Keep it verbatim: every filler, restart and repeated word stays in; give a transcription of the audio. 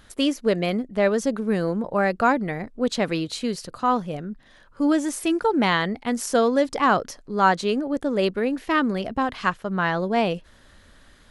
these women there was a groom or a gardener, whichever you choose to call him, who was a single man and so lived out, lodging with a laboring family about half a mile away.